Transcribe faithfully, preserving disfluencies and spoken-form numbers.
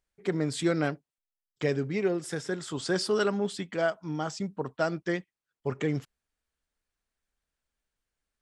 que menciona que The Beatles es el suceso de la música más importante porque